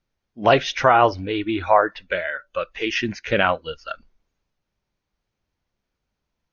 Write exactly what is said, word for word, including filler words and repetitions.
Life's trials may be hard to bear, but patience can outlive them.